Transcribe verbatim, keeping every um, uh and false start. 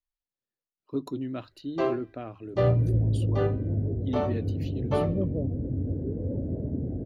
Reconnu martyr le par le pape François, il est béatifié le suivant.